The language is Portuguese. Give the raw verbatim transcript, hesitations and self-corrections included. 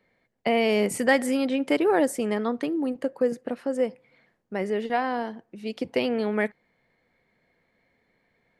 É cidadezinha de interior, assim, né? Não tem muita coisa pra fazer. Mas eu já vi que tem um